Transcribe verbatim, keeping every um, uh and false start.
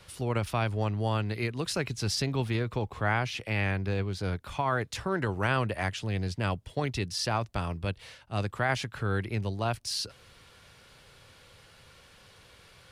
Florida five one one. It looks like it's a single vehicle crash, and it was a car. It turned around, actually, and is now pointed southbound. But uh, the crash occurred in the left